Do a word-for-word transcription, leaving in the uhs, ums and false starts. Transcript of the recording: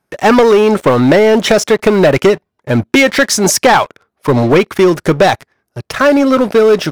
Emmeline from Manchester, Connecticut, and Beatrix and Scout from Wakefield, Quebec, a tiny little village